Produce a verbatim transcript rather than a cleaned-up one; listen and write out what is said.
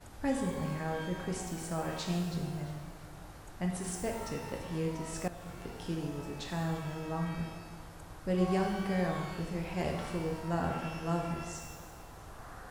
Presently, however, Christie saw a change in him, and suspected that he had discovered that Kitty was a child no longer, but a young girl with her head full of love and lovers.